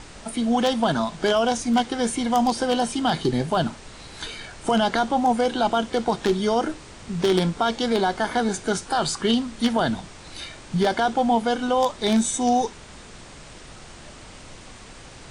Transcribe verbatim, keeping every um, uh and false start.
figura y bueno, pero ahora sin más que decir vamos a ver las imágenes. Bueno, bueno acá podemos ver la parte posterior del empaque de la caja de este Starscream y bueno, y acá podemos verlo en su